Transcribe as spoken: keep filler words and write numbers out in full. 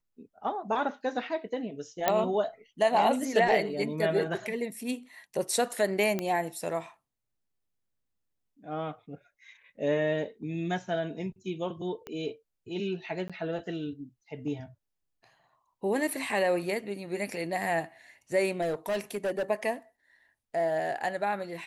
اه بعرف كذا حاجه تانية، بس يعني اه هو لا انا يعني قصدي لسه لا بادئ اللي يعني، انت ما ما ب- دخل. بتتكلم فيه تاتشات فنان يعني بصراحة. اه آه، مثلا انت برضو ايه، ايه الحاجات الحلويات اللي بتحبيها؟ هو انا في الحلويات بيني وبينك لانها زي ما يقال كده دبكة. آه انا بعمل